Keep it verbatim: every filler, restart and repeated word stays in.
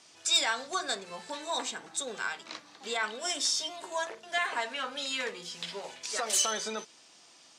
既然问了你们婚后想住哪里，两位新婚应该还没有蜜月旅行过。上上一次那